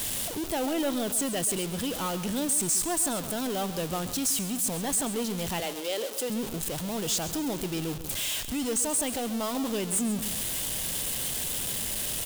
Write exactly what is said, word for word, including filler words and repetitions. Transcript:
Outaouais Laurentide a célébré en grand ses soixante ans lors d'un banquet suivi de son assemblée générale annuelle tenue au Fermont-le-Château Montebello. Plus de cent cinquante membres dignes